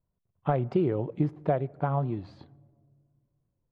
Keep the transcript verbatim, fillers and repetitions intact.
Ideal aesthetic values.